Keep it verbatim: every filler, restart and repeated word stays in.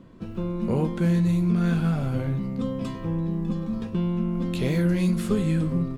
Opening my heart, caring for you.